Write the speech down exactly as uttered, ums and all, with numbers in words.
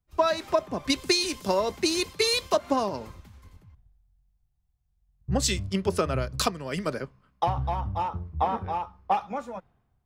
パイパパピピーパピピーパパ。もしインポスターなら噛むのは今だよ。ああああああもしもし。